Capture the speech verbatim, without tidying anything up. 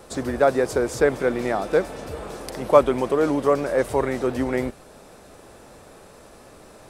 Possibilità di essere sempre allineate, in quanto il motore Lutron è fornito di un